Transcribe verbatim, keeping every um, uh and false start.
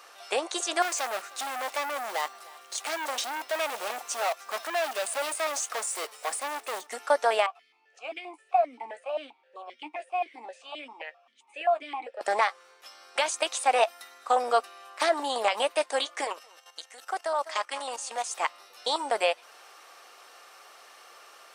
電気自動車の普及のためには、基幹の品となる電池を国内で生産しコスを抑えていくことや、充電スタンドの整備に向けた政府の支援が必要であることな、が指摘され、今後、官民挙げて取り組ん、いくことを確認しました。インドで、